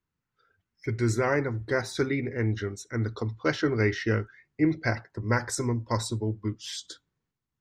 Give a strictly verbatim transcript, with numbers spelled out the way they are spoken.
The design of gasoline engines and the compression ratio impact the maximum possible boost.